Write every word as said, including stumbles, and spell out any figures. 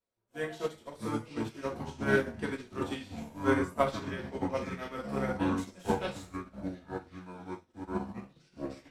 Większość osób myśli o tym, żeby kiedyś wrócić w starszym wieku bardziej na emeryturę.